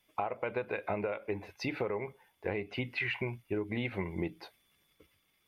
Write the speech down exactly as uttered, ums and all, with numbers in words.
arbeitete an der Entzifferung der hethitischen Hieroglyphen mit.